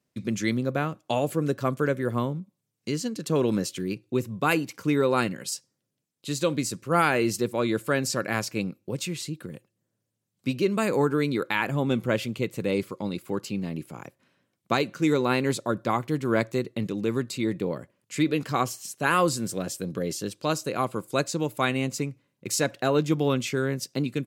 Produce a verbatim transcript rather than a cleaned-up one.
you've been dreaming about, all from the comfort of your home, isn't a total mystery with Byte clear aligners. Just don't be surprised if all your friends start asking, what's your secret? Begin by ordering your at-home impression kit today for only fourteen ninety-five dollars. Byte clear aligners are doctor-directed and delivered to your door. Treatment costs thousands less than braces, plus they offer flexible financing, accept eligible insurance, and you can